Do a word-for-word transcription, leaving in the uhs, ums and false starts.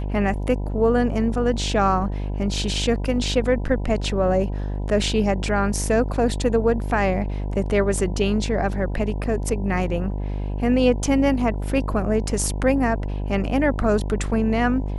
and a thick woolen invalid shawl, and she shook and shivered perpetually, though she had drawn so close to the wood fire that there was a danger of her petticoats igniting, and the attendant had frequently to spring up and interpose between them